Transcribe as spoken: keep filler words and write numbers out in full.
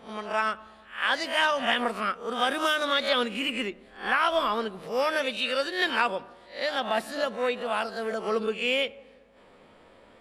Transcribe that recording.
பண்றான், அதுக்காக அவன் பயன்படுத்துறான். ஒரு வருமானமாச்சு அவனுக்கு இருக்குது, லாபம் அவனுக்கு போனை வச்சுக்கிறதுன்னு லாபம். பஸ்ஸில் போயிட்டு வாரத்தை விட கொழும்புக்கு